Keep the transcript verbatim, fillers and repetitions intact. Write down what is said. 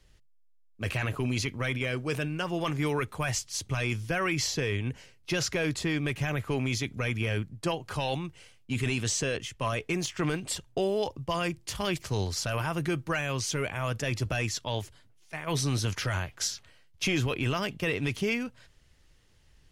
Mechanical Music Radio with another one of your requests play very soon. Just go to mechanical music radio dot com. You can either search by instrument or by title, so have a good browse through our database of thousands of tracks. Choose what you like, get it in the queue.